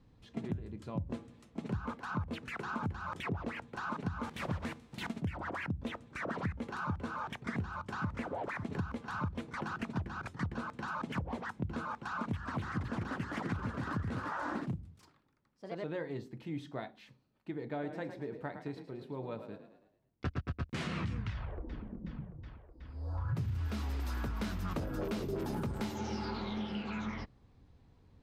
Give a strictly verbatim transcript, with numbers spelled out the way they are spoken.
Just give you a little example. So, so there it is, the Q scratch. Give it a go, it takes a bit of practice, but it's well worth it.